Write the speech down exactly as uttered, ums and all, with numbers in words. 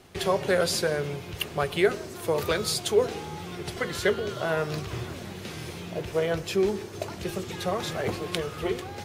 Guitar players, um, my gear for Glenn's tour. It's pretty simple. Um, I play on two different guitars. I actually play on three.